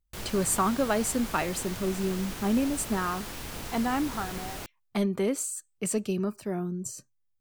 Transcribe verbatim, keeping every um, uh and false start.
to A Song of Ice and Fire Symposium. My name is Nav. And I'm Harmit. And this is A Game of Thrones.